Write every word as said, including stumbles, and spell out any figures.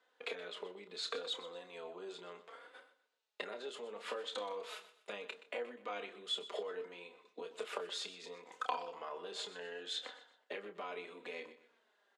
podcast where we discuss millennial wisdom. And I just want to first off thank everybody who supported me with the first season, all of my listeners, everybody who gave